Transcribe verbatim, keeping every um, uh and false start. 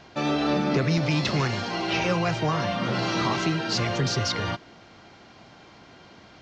W B twenty, K O F Y, Coffee, San Francisco.